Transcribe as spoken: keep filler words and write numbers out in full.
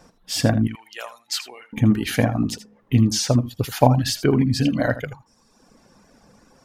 Samuel Yellen's work can be found in some of the finest buildings in America.